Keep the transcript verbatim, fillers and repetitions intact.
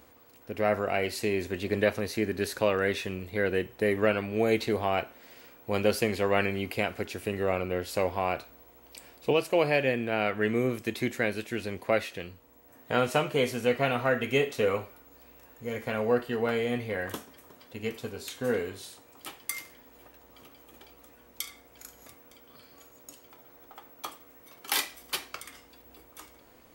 the driver I E Cs, but you can definitely see the discoloration here. They, they run them way too hot. When those things are running, you can't put your finger on them, they're so hot. So let's go ahead and uh, remove the two transistors in question. Now in some cases they're kind of hard to get to. You got to kind of work your way in here to get to the screws.